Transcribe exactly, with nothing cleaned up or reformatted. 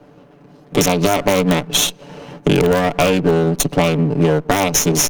Because I doubt very much that you are able to claim that your biases